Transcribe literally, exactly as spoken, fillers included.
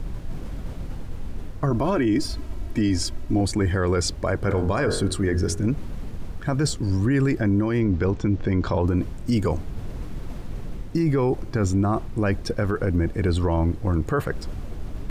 Our bodies, these mostly hairless bipedal biosuits we exist in, have this really annoying built-in thing called an ego. Ego does not like to ever admit it is wrong or imperfect.